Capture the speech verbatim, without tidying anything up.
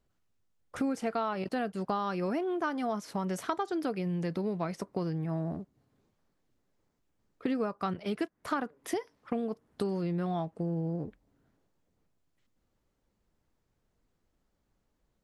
그리고 제가 예전에 누가 여행 다녀와서 저한테 사다 준 적이 있는데 너무 맛있었거든요. 그리고 약간 에그타르트? 그런 것도 유명하고.